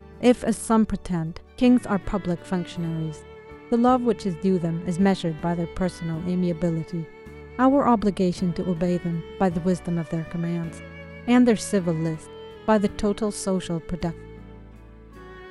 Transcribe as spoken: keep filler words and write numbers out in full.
If, as some pretend, kings are public functionaries, the love which is due them is measured by their personal amiability, our obligation to obey them by the wisdom of their commands, and their civil list by the total social production.